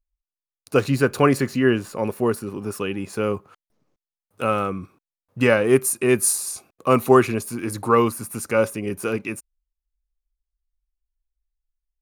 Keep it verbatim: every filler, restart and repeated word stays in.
like she said, twenty-six years on the force with this lady. So, um, yeah, it's it's unfortunate. It's, it's gross. It's disgusting. It's like it's